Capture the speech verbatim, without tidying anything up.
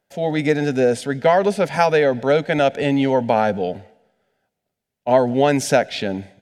before we get into this, regardless of how they are broken up in your Bible, are one section